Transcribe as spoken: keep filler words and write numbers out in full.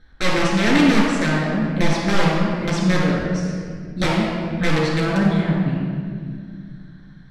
I was married my son as well as murderers, yet I was not unhappy.